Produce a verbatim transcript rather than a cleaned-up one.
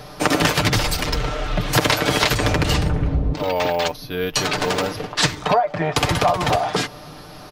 Oh, Sergio Gomez. Practice is over.